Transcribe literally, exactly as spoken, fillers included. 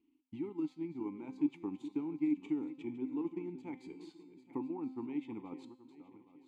You're listening to a message from Stonegate Church in Midlothian, Texas. For more information about